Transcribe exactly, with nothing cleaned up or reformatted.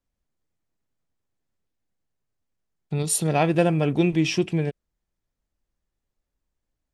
نص ملعبي ده لما الجون بيشوط من